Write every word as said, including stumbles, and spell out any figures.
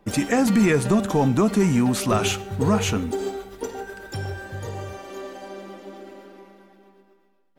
s b s dot com dot a u slash Russian